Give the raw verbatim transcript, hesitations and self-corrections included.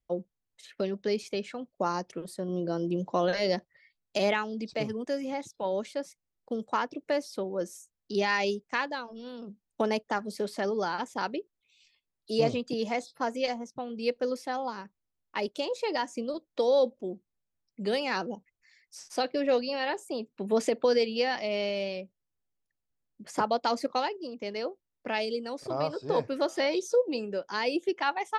acho que foi no PlayStation quatro, se eu não me engano, de um colega, era um de Sim. perguntas e respostas com quatro pessoas. E aí cada um conectava o seu celular, sabe? E Sim. a gente res- fazia, respondia pelo celular. Aí quem chegasse no topo ganhava. Só que o joguinho era assim, tipo, você poderia é, sabotar o seu coleguinha, entendeu? Pra ele não subir Ah, no sim. topo e você ir subindo. Aí ficava essa